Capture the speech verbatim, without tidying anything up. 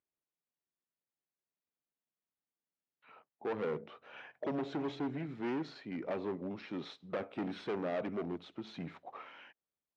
Correto. Como se você vivesse as angústias daquele cenário e momento específico.